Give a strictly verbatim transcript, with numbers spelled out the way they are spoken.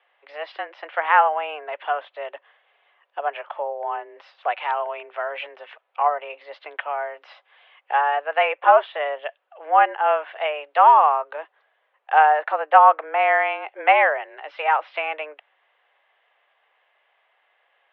existence. And for Halloween, they posted a bunch of cool ones, like Halloween versions of already existing cards. Uh, they posted one of a dog, uh, called the dog Marin. Marin. It's the outstanding